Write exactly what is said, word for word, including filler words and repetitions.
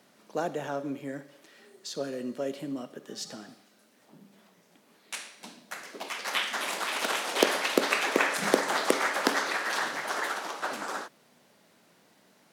Glad to have him here, so I'd invite him up at this time.